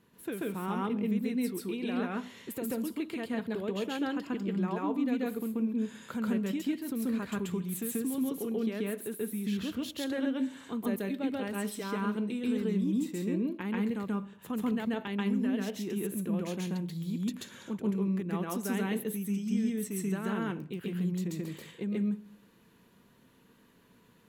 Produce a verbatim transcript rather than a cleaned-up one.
Apfelfarm in Venezuela ist dann zurückgekehrt nach Deutschland, hat ihren Glauben wiedergefunden, konvertierte zum Katholizismus und jetzt ist sie Schriftstellerin und seit über dreißig Jahren Eremitin, eine von knapp hundert, die es in Deutschland gibt. Und um genau zu sein, ist sie Diözesan-Eremitin. Im